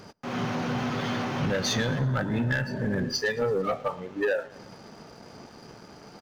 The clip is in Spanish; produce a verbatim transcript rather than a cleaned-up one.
Nació en Malinas en el seno de una familia